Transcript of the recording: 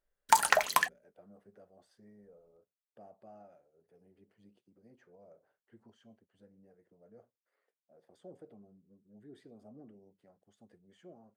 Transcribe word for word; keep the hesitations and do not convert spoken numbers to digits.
Elle permet en fait d'avancer euh, pas à pas euh, vers une vie plus équilibrée, tu vois, euh, plus consciente et plus alignée avec nos valeurs. Euh, de toute façon, en fait, on, on- on vit aussi dans un monde où- qui est en constante évolution, hein.